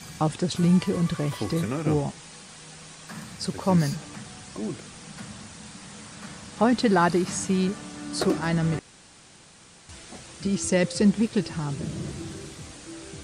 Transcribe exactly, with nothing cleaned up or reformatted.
auf das linke und rechte Ohr zu kommen. Gut. Heute lade ich Sie zu einer Methode, die ich selbst entwickelt habe.